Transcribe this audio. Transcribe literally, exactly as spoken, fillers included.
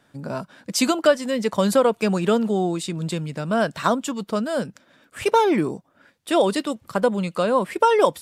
그러니까 지금까지는 이제 건설업계 뭐 이런 곳이 문제입니다만 다음 주부터는 휘발유. 저 어제도 가다 보니까요. 휘발유 없